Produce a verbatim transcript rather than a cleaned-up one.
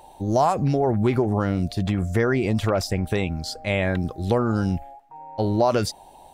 a lot more wiggle room to do very interesting things and learn a lot of